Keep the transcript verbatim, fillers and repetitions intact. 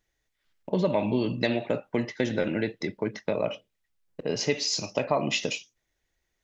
O zaman bu demokrat politikacıların ürettiği politikalar e, hepsi sınıfta kalmıştır.